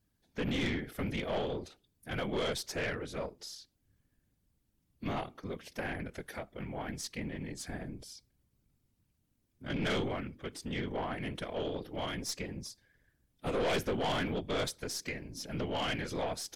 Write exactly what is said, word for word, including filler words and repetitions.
The new from the old, and a worse tear results. Mark looked down at the cup and wineskin in his hands. And no one puts new wine into old wineskins, otherwise the wine will burst the skins, and the wine is lost,